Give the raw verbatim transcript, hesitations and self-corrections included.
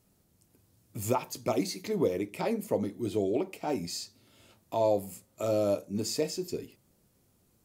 that's basically where it came from. It was all a case of uh, necessity.